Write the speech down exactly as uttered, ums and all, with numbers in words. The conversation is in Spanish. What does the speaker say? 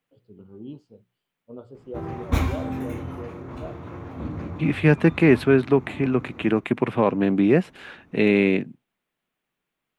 este, lo revise. O no sé si así lo cambiaron. Y fíjate que eso es lo que, lo que quiero que por favor me envíes. Eh,